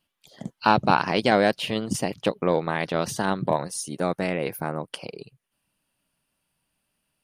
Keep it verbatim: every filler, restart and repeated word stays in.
亞爸喺又一村石竹路買左三磅士多啤梨返屋企